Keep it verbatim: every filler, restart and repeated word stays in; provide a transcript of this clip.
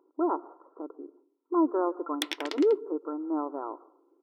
"West," said he, "my girls are going to start a newspaper in Millville.